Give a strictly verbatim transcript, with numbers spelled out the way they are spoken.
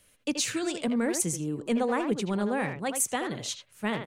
It truly immerses you in the language you want to learn, like Spanish, French,